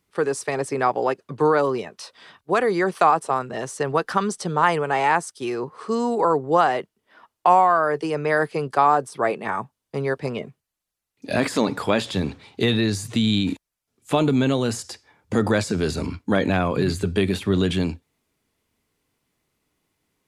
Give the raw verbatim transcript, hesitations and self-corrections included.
for this fantasy novel, like brilliant. What are your thoughts on this? And what comes to mind when I ask you, who or what are the American gods right now, in your opinion? Excellent question. It is the fundamentalist progressivism right now is the biggest religion